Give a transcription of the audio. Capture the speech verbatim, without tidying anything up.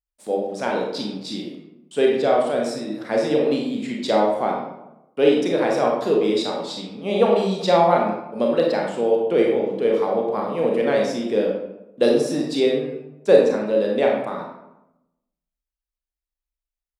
佛菩萨的境界，所以比较算是还是用利益去交换，所以这个还是要特别小心，因为用利益交换，我们不能讲说对或不对，好或不好，因为我觉得那也是一个人世间正常的能量法